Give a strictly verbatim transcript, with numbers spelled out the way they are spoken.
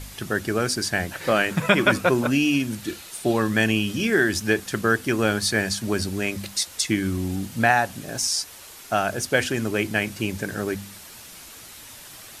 tuberculosis, Hank, but it was believed for many years that tuberculosis was linked to madness, uh, especially in the late nineteenth and early